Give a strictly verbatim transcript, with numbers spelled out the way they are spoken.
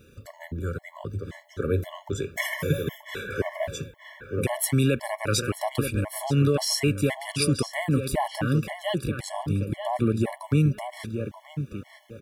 il migliore dei modi per veramente così. Grazie mille per aver ascoltato fino in fondo. Se ti è piaciuto, un'occhiata anche agli altri episodi in cui parlo di argomenti, di argomenti